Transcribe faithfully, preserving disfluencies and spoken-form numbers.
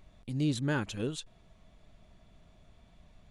In these matters,